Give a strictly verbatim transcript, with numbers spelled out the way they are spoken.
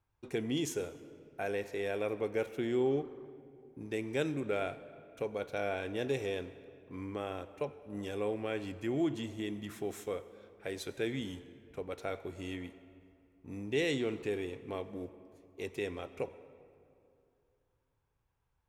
kamisa alete yalarba gartoyo nde ganduɗa toɓata ñande hen ma toɓ ñalawmaji dewoji hen ɗi fof hayso tawi toɓata ko heewi nde yontere ma ɓuuɓ ete ma toɓ